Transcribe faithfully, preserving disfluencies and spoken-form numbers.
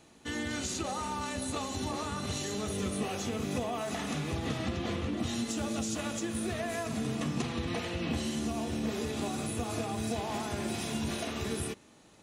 Что-то шепчет свет, но выбор за тобой.